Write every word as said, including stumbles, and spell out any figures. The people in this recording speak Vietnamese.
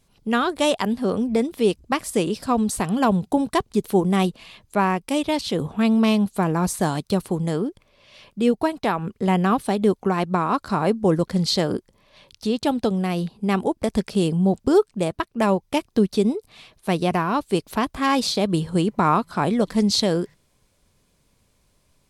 Nó gây ảnh hưởng đến việc bác sĩ không sẵn lòng cung cấp dịch vụ này và gây ra sự hoang mang và lo sợ cho phụ nữ. Điều quan trọng là nó phải được loại bỏ khỏi Bộ luật hình sự. Chỉ trong tuần này, Nam Úc đã thực hiện một bước để bắt đầu các tu chính, và do đó việc phá thai sẽ bị hủy bỏ khỏi luật hình sự.